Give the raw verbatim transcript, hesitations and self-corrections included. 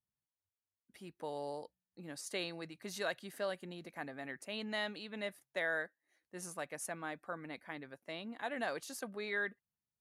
people, you know, staying with you because you like you feel like you need to kind of entertain them, even if they're this is like a semi-permanent kind of a thing. I don't know. It's just a weird